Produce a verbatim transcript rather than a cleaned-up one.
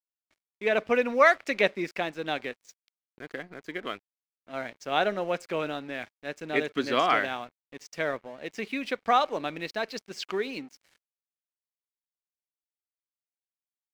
You got to put in work to get these kinds of nuggets. Okay, that's a good one. All right, so I don't know what's going on there. That's another it's thing bizarre. that stood out. It's terrible. It's a huge problem. I mean, it's not just the screens.